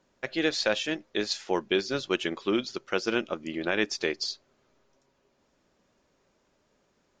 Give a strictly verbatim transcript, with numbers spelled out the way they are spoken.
The executive session is for business which includes the President of the United States.